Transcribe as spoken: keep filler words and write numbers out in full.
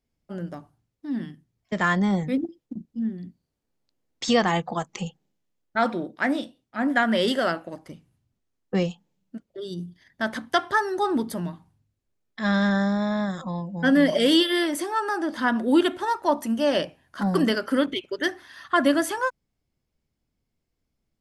받는다. 음. 근데 나는 왜냐? 음. B가 나을 것 같아. 나도. 아니, 아니, 나는 A가 나을 것 같아. 왜? A. 나 답답한 건 못 참아. 아, 어, 어, 나는 A를 생각나는 대로 다 하면 오히려 편할 것 같은 게 어. 가끔 어. 내가 그럴 때 있거든? 아, 내가 생각